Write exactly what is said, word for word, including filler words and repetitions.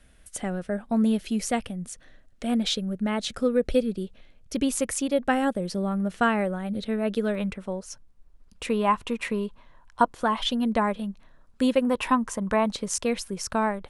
However, only a few seconds, vanishing with magical rapidity, to be succeeded by others along the fire line at irregular intervals. Tree after tree, up flashing and darting, leaving the trunks and branches scarcely scarred.